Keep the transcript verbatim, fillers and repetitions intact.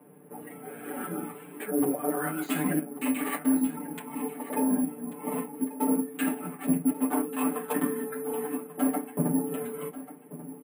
Turn the water on a second.